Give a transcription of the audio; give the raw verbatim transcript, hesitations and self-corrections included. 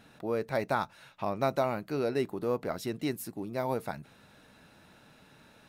不会太大。好，那当然各个类股都有表现，电子股应该会反。